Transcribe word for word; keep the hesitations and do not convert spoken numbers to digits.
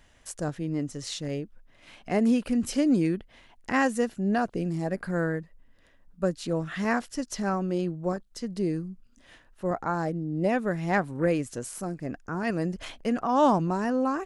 stuffing into shape, and he continued as if nothing had occurred. But you'll have to tell me what to do, for I never have raised a sunken island in all my life.